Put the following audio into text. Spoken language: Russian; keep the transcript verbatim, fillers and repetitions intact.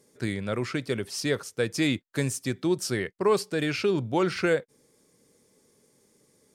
Ты, нарушитель всех статей Конституции, просто решил больше